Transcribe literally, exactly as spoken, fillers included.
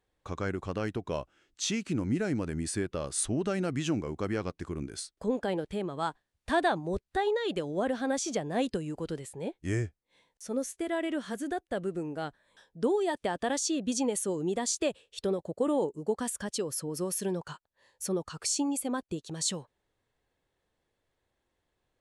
抱える課題とか地域の未来まで見据えた壮大なビジョンが浮かび上がってくるんです。今回のテーマはただもったいないで終わる話じゃないということですね。いえ。その捨てられるはずだった部分がどうやって新しいビジネスを生み出して人の心を動かす価値を創造するのか、その核心に迫っていきましょう。